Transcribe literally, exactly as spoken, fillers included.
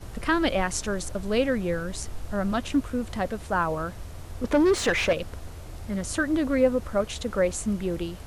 The comet asters of later years are a much improved type of flower with a looser shape and a certain degree of approach to grace and beauty.